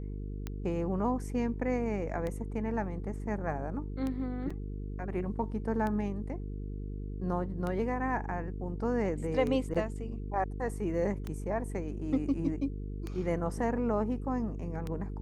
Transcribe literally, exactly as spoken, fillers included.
Eh, uno siempre a veces tiene la mente cerrada, ¿no? Ujú. Abrir un poquito la mente, no, no llegar a- al punto de, de, de Extremista, sí. desquiciarse, sí, de desquiciarse y, y- y de y de no ser lógico en, en algunas